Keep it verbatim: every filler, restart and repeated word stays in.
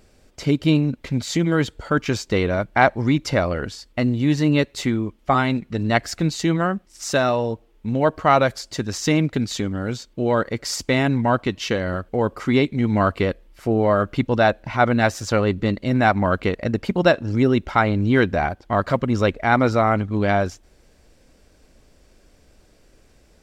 taking consumers' purchase data at retailers and using it to find the next consumer, sell more products to the same consumers, or expand market share or create new market for people that haven't necessarily been in that market. And the people that really pioneered that are companies like Amazon, who has